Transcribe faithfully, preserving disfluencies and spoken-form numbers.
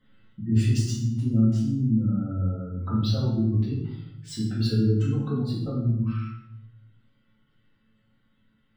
des festivités intimes euh, comme ça en beauté, c'est que ça doit toujours commencer par une bouche.